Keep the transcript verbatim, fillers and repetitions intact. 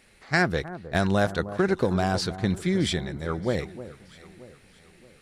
havoc and left a critical mass of confusion in their wake.